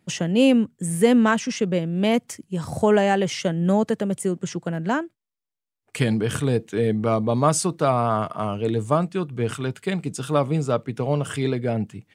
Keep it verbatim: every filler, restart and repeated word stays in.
שנים, זה משהו שבאמת יכול היה לשנות את המציאות בשוק הנדל"ן? כן, בהחלט. במסות הרלוונטיות בהחלט כן, כי צריך להבין, זה הפתרון הכי אלגנטי.